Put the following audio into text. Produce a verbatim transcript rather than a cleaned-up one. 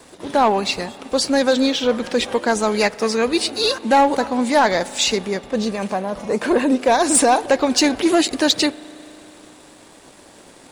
Udało się. Po prostu najważniejsze, żeby ktoś pokazał, jak to zrobić i dał taką wiarę w siebie. Podziwiam pana tutaj, Koralika, za taką cierpliwość i też cierpliwość.